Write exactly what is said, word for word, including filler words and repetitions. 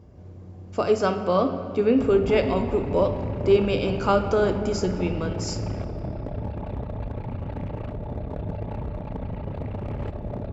For example, during project or group work, they may encounter disagreements.